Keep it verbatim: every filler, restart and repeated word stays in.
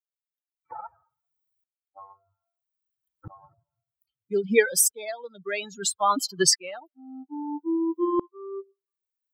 You'll hear a scale in the brain's response to the scale.